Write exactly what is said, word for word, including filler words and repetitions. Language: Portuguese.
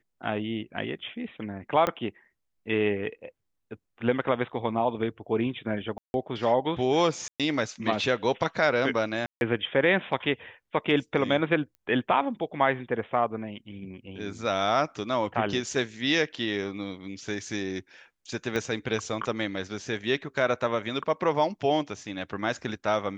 Aí, aí é difícil, né? Claro que é, lembra aquela vez que o Ronaldo veio pro Corinthians, né? Ele jogou poucos jogos. Pô, sim, mas, mas metia gol pra caramba, né? Fez a diferença, só que, só que ele, pelo menos, ele, ele tava um pouco mais interessado, né? Em, em... Exato, não, porque ali. Você via que, não, não sei se você teve essa impressão também, mas você via que o cara tava vindo pra provar um ponto, assim, né? Por mais que ele tava